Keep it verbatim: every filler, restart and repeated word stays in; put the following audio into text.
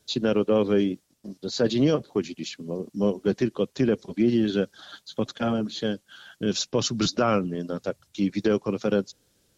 narodowej w zasadzie nie obchodziliśmy. Mogę tylko tyle powiedzieć, że spotkałem się w sposób zdalny na takiej wideokonferencji